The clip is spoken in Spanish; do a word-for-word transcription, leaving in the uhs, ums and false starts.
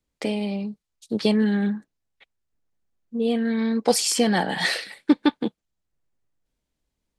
Te bien bien posicionada.